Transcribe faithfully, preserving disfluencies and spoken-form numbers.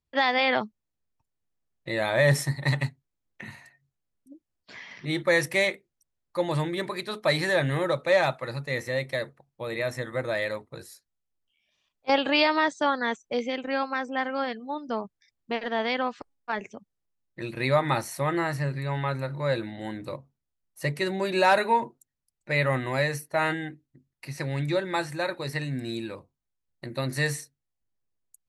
Verdadero. Mira, ves. Y pues es que, como son bien poquitos países de la Unión Europea, por eso te decía de que podría ser verdadero, pues. El río Amazonas es el río más largo del mundo. ¿Verdadero o falso? El río Amazonas es el río más largo del mundo. Sé que es muy largo, pero no es tan, que según yo el más largo es el Nilo. Entonces,